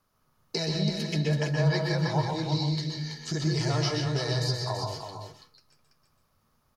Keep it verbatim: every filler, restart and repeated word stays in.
Er lief in der American Hockey League für die Hershey Bears auf.